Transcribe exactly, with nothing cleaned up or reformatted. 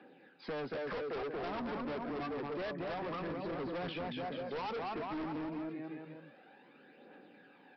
says, as a among the dead relatives of possession brought it to him